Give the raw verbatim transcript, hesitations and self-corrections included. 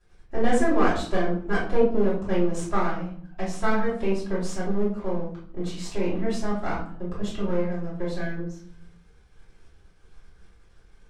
And as I watched them, not thinking of playing the spy, I saw her face grow suddenly cold, and she straightened herself up and pushed away her lover's arms.